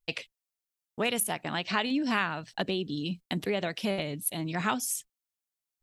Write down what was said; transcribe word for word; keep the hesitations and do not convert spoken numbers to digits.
like, wait a second, like, how do you have a baby and three other kids and your house